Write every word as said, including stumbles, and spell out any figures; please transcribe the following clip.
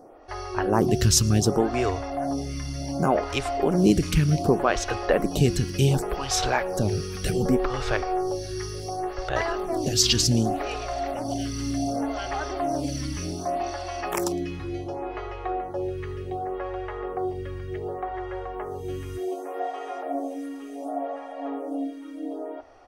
I like the customizable wheel. Now, if only the Camry provides a dedicated A F point selector, that would be perfect. But that's just me.